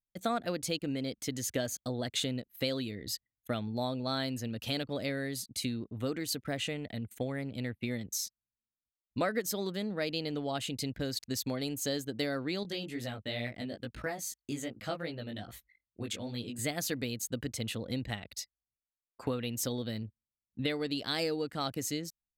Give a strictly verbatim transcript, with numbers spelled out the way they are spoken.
I thought I would take a minute to discuss election failures, from long lines and mechanical errors to voter suppression and foreign interference. Margaret Sullivan, writing in the Washington Post this morning, says that there are real dangers out there and that the press isn't covering them enough, which only exacerbates the potential impact. Quoting Sullivan, "There were the Iowa caucuses,